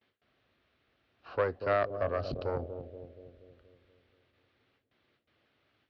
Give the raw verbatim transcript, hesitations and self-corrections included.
фк ростов